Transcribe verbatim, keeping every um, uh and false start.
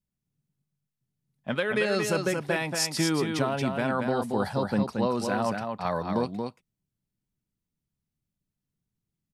And there it and is, there is. A big, a big thanks, thanks to Johnny, Johnny Venerable, Venerable for helping, for helping close, close out, out our, our look, look